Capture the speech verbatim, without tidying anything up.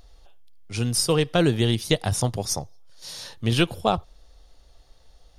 Je ne saurais pas le vérifier à cent pour cent. Mais je crois